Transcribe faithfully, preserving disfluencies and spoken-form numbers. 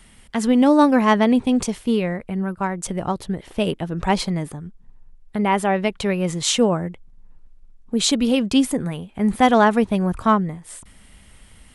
as we no longer have anything to fear in regard to the ultimate fate of Impressionism, and as our victory is assured, we should behave decently and settle everything with calmness.